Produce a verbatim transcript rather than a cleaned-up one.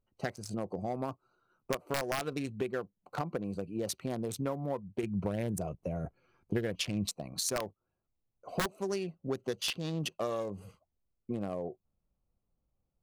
Texas and Oklahoma. But for a lot of these bigger companies like E S P N, there's no more big brands out there that are going to change things. So hopefully with the change of, you know,